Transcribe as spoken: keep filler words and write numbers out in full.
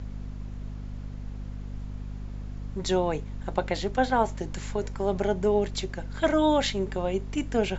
джой а покажи пожалуйста эту фотку лабрадорчика хорошенького и ты тоже